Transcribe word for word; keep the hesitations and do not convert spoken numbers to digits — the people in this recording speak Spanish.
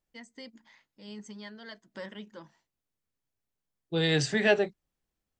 Ya estoy eh, enseñándole a tu perrito. Pues fíjate